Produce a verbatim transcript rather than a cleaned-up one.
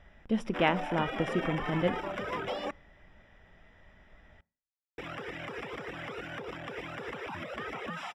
Just a guess, laughed the superintendent.